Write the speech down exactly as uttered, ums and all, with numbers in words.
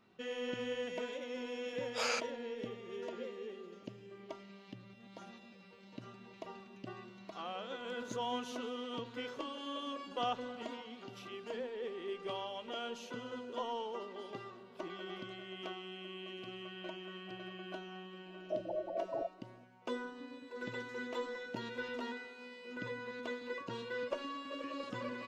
از عاشقی خود بحری چی بگانه شد